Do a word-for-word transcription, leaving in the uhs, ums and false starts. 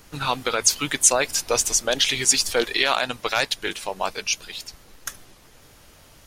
Studien haben bereits früh gezeigt, dass das menschliche Sichtfeld eher einem Breitbildformat entspricht.